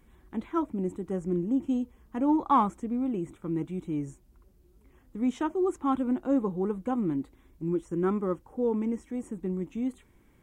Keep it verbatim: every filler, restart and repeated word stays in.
and Health Minister Desmond Leakey had all asked to be released from their duties. The reshuffle was part of an overhaul of government in which the number of core ministries has been reduced